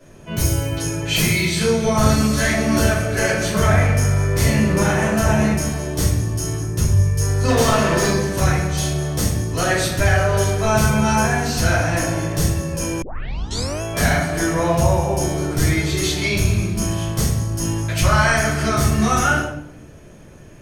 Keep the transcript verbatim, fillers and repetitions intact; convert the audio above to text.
She's the one thing left that's right in my life, the one who fights life's battles by my side. After all the crazy schemes I try to come